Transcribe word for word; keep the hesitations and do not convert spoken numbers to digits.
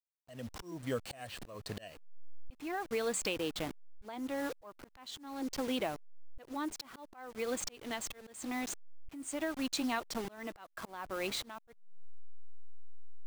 and improve your cash flow today. If you're a real estate agent, lender, or professional in Toledo that wants to help our real estate investor listeners, consider reaching out to learn about collaboration opportunities